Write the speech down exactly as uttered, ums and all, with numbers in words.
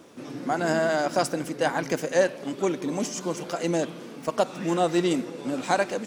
معناها خاصة انفتاح على الكفاءات، نقول لك اللي مش تكون في القائمات فقط مناضلين من الحركة باش